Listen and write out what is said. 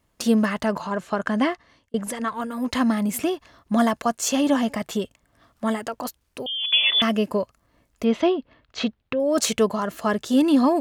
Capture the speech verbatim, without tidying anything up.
टिमबाट घर फर्कँदा एकजना अनौठा मानिसले मलाई पछ्याइरहेका थिए। मलाई त कस्तो लागेको। त्यसै छिटो छिटो घर फर्किएँ नि हौ।